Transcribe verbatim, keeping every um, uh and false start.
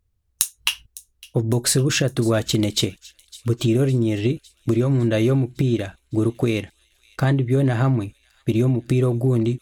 Obubokisi bushatu bwa kinekye butiire orunyiriri buri omunda y'omupiira gurikwera kandi byona hamwe biri omupiira ogundi